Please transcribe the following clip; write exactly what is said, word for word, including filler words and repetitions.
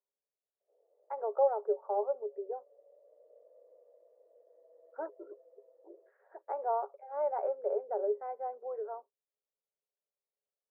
Anh có câu nào kiểu khó hơn một tí không? Anh có, hay là em để em trả lời sai cho anh vui được không?